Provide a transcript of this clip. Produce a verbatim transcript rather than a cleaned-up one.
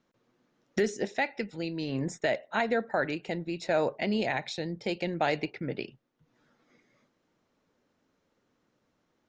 This effectively means that either party can veto any action taken by the committee.